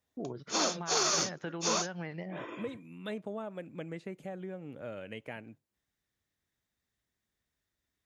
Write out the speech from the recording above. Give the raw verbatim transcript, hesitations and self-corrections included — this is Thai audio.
โอ้โฮทรมานนะเนี่ยเธอดูรู้เรื่องไหมเนี่ยไม่ไม่เพราะว่ามันมันไม่ใช่แค่เรื่องเอ่อในการ